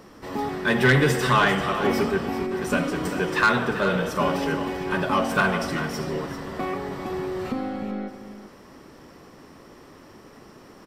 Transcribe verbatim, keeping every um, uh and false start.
And during this time, I've also been presented with the Talent Development Scholarship and the Outstanding Students Award.